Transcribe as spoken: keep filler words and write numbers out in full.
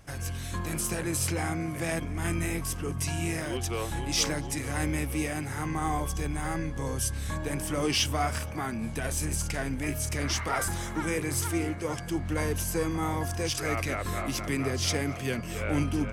Denn Style Slam werden meine explodiert. Ich schlag die Reime wie ein Hammer auf den Amboss. Dein Flow ist schwach, Mann, das ist kein Witz, kein Spaß. Du redest viel, doch du bleibst immer auf der Strecke. Ich bin der Champion und du